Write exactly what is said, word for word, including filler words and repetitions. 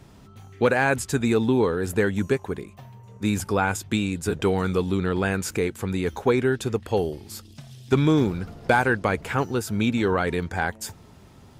What adds to the allure is their ubiquity. These glass beads adorn the lunar landscape from the equator to the poles. The moon, battered by countless meteorite impacts,